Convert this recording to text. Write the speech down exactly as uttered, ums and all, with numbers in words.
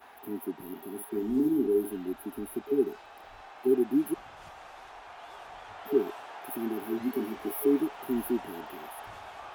Cancer Pain can offer many ways in which you can support it. Go to D J to find out how you can help your favorite Kung Fu podcast.